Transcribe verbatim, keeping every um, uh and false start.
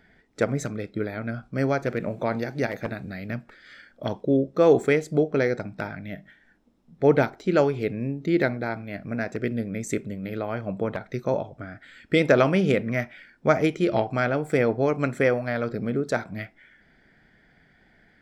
จะไม่สำเร็จอยู่แล้วนะไม่ว่าจะเป็นองค์กรยักษ์ใหญ่ขนาดไหนนะเอ่อ Google Facebook อะไรต่างๆเนี่ย Product ที่เราเห็นที่ดังๆเนี่ยมันอาจจะเป็นหนึ่งในสิบ หนึ่งในร้อยของ Product ที่เขาออกมาเพียงแต่เราไม่เห็นไงว่าไอ้ที่ออกมาแล้วเฟลเพราะมันเฟลไงเราถึงไม่รู้จักไง